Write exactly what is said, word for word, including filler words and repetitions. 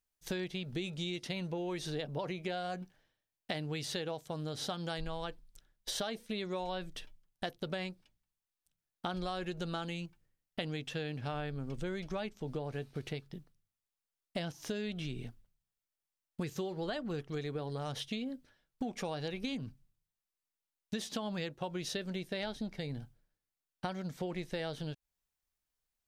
thirty big Year ten boys as our bodyguard, and we set off on the Sunday night, safely arrived at the bank, unloaded the money and returned home, and were very grateful God had protected. Our third year, we thought, well, that worked really well last year. We'll try that again. This time we had probably seventy thousand kina, one hundred forty thousand